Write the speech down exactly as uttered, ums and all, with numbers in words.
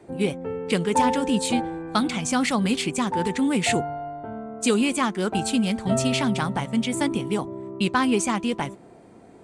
五月，整个加州地区房产销售每尺价格的中位数，九月价格比去年同期上涨百分之三点六，比八月下跌百分。